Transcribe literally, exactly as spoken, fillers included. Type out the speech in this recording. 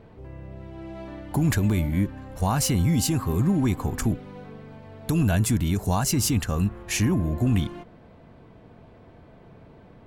工程位于华县玉新河入卫口处，东南距离华县县城十五公里。